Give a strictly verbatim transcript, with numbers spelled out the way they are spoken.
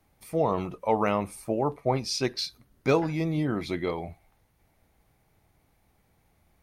formed around four point six billion years ago.